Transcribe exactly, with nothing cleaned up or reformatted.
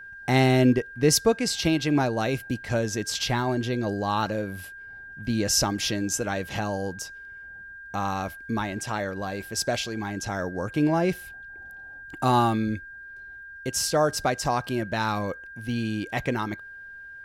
And this book is changing my life because it's challenging a lot of the assumptions that I've held uh, my entire life, especially my entire working life. Um, it starts by talking about the economic